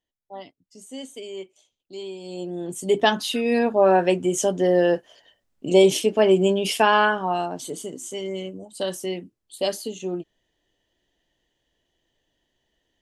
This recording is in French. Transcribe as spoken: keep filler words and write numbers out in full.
Ouais, tu sais, c'est les, mmh, c'est des peintures, heu, avec des sortes de il avait fait quoi? Les nénuphars, heu, c'est c'est c'est bon, c'est assez c'est assez joli.